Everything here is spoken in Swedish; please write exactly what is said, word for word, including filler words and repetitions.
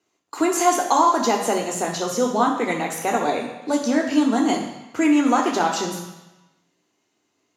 Quince has all the jet-setting essentials you'll want for your next getaway, like European linen, premium luggage options.